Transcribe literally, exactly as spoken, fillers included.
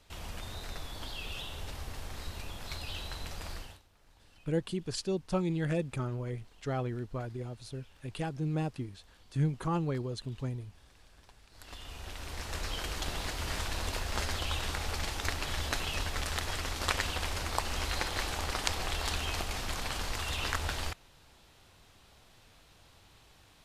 Better keep a still tongue in your head, Conway, dryly replied the officer, and Captain Matthews, to whom Conway was complaining.